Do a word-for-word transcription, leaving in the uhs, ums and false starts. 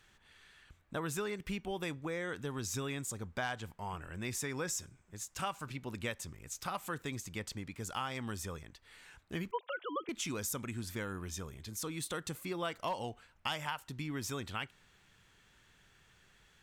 Now, resilient people, they wear their resilience like a badge of honor, and they say, listen, it's tough for people to get to me. It's tough for things to get to me because I am resilient. And people start to look at you as somebody who's very resilient, and so you start to feel like, uh-oh, I have to be resilient. And I